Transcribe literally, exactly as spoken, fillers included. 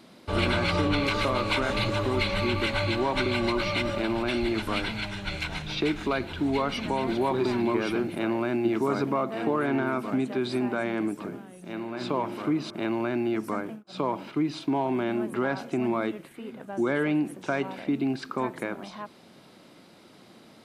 Stimmy saw a craft approach with a wobbling motion and land nearby. Shaped like two washballs wobbling motion and land nearby. It was about four and a half meters in diameter. Saw three and land nearby. Saw three small men dressed in white, wearing tight-fitting skull caps.